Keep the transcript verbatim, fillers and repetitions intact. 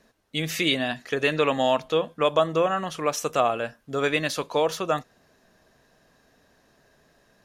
Infine, credendolo morto, lo abbandonano sulla statale, dove viene soccorso da